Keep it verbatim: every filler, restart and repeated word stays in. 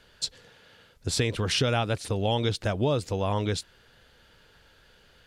The Saints were shut out. That's the longest. That was the longest